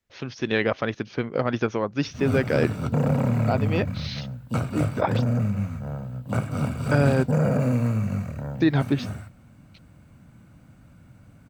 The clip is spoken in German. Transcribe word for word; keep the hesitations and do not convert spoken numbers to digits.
fünfzehnjähriger fand ich den Film, fand ich das auch an sich sehr, sehr geil. Anime. Den habe ich, äh, den hab ich